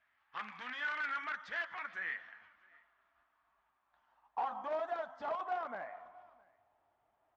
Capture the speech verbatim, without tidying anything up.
हम दुनिया में नंबर छह पर थे और दो हज़ार चौदह में